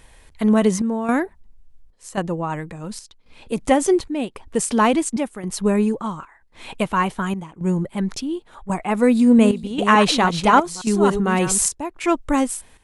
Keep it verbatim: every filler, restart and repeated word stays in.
And what is more, said the water ghost, it doesn't make the slightest difference where you are. If I find that room empty, wherever you may be, I shall douse you with my spectral presence.